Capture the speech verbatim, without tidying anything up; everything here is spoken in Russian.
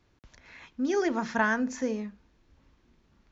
милый во франции